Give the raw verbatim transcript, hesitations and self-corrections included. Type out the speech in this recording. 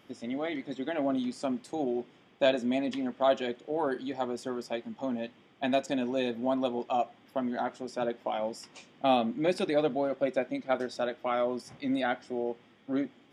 this anyway, because you're going to want to use some tool that is managing your project, or you have a server-side component, and that's going to live one level up from your actual static files. Um, most of the other boilerplates, I think, have their static files in the actual root